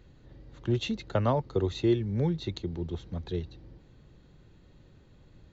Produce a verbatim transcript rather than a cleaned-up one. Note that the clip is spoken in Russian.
включить канал карусель мультики буду смотреть